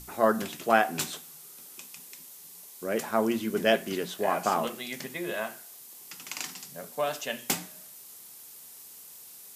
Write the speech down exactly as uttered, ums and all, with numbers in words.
hardness platens. Right? How easy would that be to swap Absolutely, out? Absolutely, you could do that. No question.